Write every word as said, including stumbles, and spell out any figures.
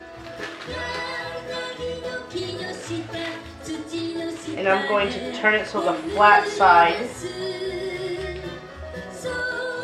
And I'm going to turn it so the flat side